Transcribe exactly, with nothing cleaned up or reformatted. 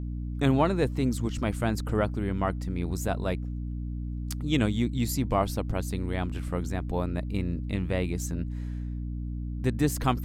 And one of the things which my friends correctly remarked to me was that, like, you know, you, you see Barca pressing Real Madrid, for example, in the, in in Vegas, and the discomfort